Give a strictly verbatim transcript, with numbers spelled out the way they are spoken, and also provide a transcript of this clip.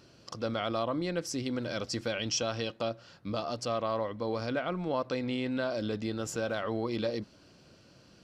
أقدم على رمي نفسه من ارتفاع شاهق، ما أثار رعب وهلع المواطنين الذين سارعوا إلى